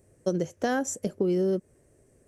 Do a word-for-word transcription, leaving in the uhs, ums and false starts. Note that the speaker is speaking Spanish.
¿Dónde estás? Scooby-Doo